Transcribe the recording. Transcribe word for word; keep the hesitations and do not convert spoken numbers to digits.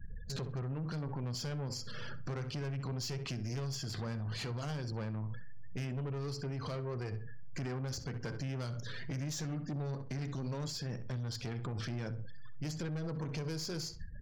esto, pero nunca lo conocemos. Pero aquí David conocía que Dios es bueno, Jehová es bueno. Y número dos, te dijo algo de crear una expectativa. Y dice el último, Él conoce en los que Él confía. Y es tremendo porque a veces